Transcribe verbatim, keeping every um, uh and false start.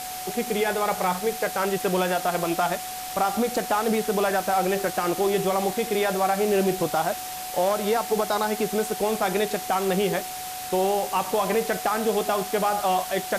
मुख्य क्रिया द्वारा प्राथमिक चट्टान जिसे बोला जाता है बनता है, प्राथमिक चट्टान भी इसे बोला जाता है अग्नि चट्टान को। ये ज्वालामुखी क्रिया द्वारा ही निर्मित होता है। और ये आपको बताना है कि इसमें से कौन सा अग्नि चट्टान नहीं है। तो आपको अग्नि चट्टान जो होता है उसके बाद एक